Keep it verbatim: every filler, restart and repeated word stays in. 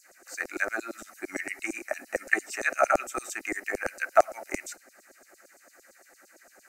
say, levels, humidity and temperature are also situated at the top of its